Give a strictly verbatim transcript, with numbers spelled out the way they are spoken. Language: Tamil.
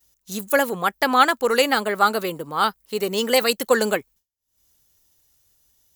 இவ்வளவு மட்டமான பொருளை நாங்கள் வாங்க வேண்டுமா? இதை நீங்களே வைத்துக் கொள்ளுங்கள்.